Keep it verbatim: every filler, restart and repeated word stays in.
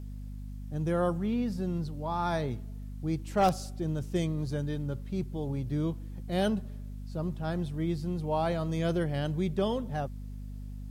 And there are reasons why we trust in the things and in the people we do, and sometimes reasons why, on the other hand, we don't have